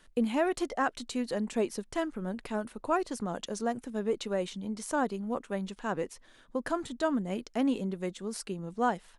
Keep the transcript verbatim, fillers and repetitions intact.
Inherited aptitudes and traits of temperament count for quite as much as length of habituation in deciding what range of habits will come to dominate any individual's scheme of life.